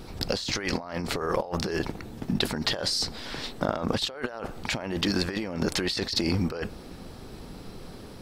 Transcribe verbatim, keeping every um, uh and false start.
a straight line for all of the different tests. Um, I started out trying to do this video in the three sixty, but